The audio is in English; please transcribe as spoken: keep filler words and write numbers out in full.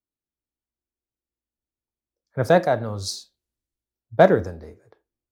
And if that God knows better than David,